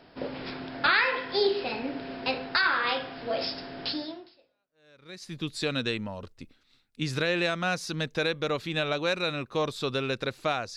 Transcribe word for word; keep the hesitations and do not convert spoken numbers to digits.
I'm Ethan and I watched Team two. Restituzione dei morti. Israele e Hamas metterebbero fine alla guerra nel corso delle tre fasi.